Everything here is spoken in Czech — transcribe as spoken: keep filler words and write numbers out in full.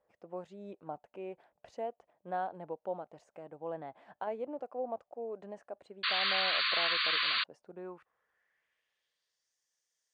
tvoří matky před, na nebo po mateřské dovolené. A jednu takovou matku dneska přivítáme právě tady u nás ve studiu.